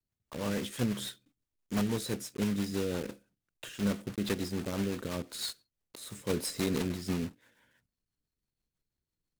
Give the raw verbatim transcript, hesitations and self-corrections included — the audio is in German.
Aber ich finde, man muss jetzt in diese, China probiert ja diesen Wandel gerade zu vollziehen in diesen